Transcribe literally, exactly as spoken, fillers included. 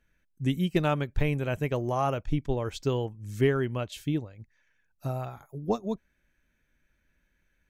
the economic pain that I think a lot of people are still very much feeling. Uh, what, what,